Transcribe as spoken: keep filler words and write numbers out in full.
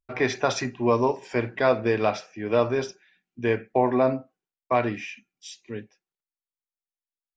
El parque está situado cerca de las ciudades de Portland, Parrish, St.